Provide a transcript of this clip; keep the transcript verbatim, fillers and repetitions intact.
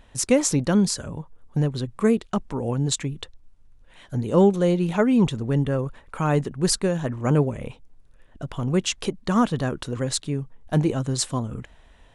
had scarcely done so when there was a great uproar in the street, and the old lady, hurrying to the window, cried that Whisker had run away, upon which Kit darted out to the rescue, and the others followed.